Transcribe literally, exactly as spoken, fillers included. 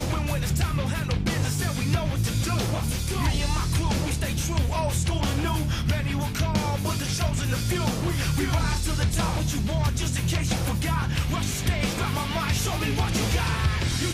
When when it's time, don't have no business, and we know what to do. Me and my crew, we stay true, old school and new. Many will call, but the chosen the few. We rise to the top, what you want, just in case you forgot. Rush the stage, grab my mic, show me what you got.